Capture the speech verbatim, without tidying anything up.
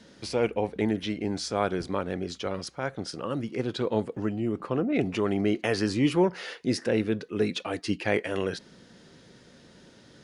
Episode of Energy Insiders. My name is Giles Parkinson. I'm the editor of Renew Economy, and joining me, as is usual, is David Leach, I T K analyst.